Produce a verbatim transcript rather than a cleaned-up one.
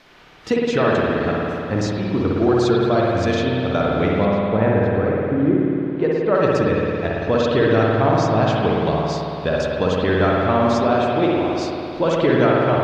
Take charge of your health and speak with a board-certified physician about a weight loss plan that's right for you. Get started today at plushcare.com slash weight loss. That's plushcare.com slash weight loss. plushcare dot com